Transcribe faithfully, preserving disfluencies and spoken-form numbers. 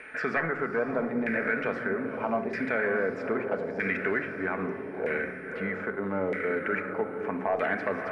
zusammengeführt werden dann in den Avengers-Filmen. Hanna und ich sind da jetzt durch, also wir sind nicht durch, wir haben äh, die Filme äh, durchgeguckt von Phase eins, Phase zwei.